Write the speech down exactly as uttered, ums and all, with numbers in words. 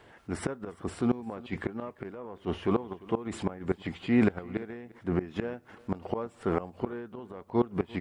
Li ser derxistin û maçîkirina pêlava sosyolog Doktor İsmaîl Beşikçî li Hewlêrê dibêje min xwest gamxurê doza Kurd